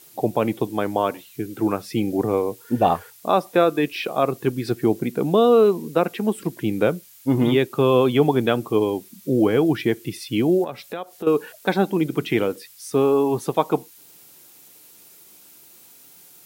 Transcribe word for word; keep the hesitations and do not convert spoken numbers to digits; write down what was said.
companii tot mai mari într-una singură. Da. Astea, deci, ar trebui să fie oprite. Mă, dar ce mă surprinde uh-huh. e că eu mă gândeam că U E-ul și F T C-ul așteaptă, ca așa unii după ceilalți, să, să facă